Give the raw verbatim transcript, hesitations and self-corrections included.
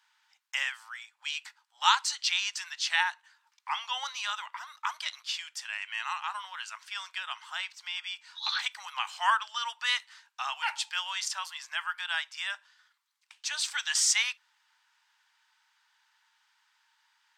every week. Lots of Jades in the chat. I'm going the other. I'm I'm getting cute today, man. I, I don't know what it is. I'm feeling good. I'm hyped, maybe. I'm picking with my heart a little bit, uh, which Bill always tells me is never a good idea. Just for the sake.